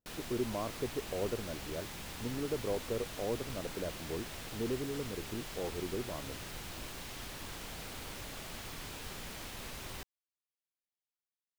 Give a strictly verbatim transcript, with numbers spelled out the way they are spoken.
ഒരു market order നൽകിയാൽ നിങ്ങളുടെ ബ്രോക്കർ ഓർഡർ നടപ്പിലാക്കുമ്പോൾ നിലവിലുള്ള നിരക്കിൽ ഓഹരികൾ വാങ്ങും.